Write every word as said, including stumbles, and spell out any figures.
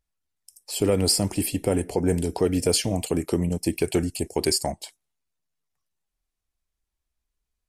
Cela ne simplifie pas les problèmes de cohabitation entre les communautés catholiques et protestantes.